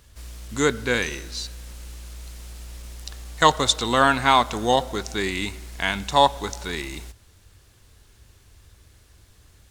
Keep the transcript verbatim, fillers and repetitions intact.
good days. Help us to learn how to walk with Thee and talk with Thee